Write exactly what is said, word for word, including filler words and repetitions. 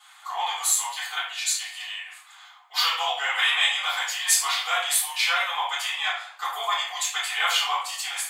кроны высоких тропических деревьев. Уже долгое время они находились в ожидании случайного падения какого-нибудь потерявшего бдительность